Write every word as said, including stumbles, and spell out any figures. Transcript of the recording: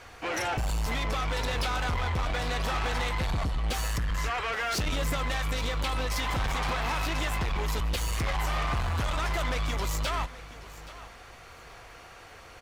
Me bobbing and bow down when popping and dropping it down. She is so nasty in public, she toxic, but how she gets staples? Girl, I can make you a star.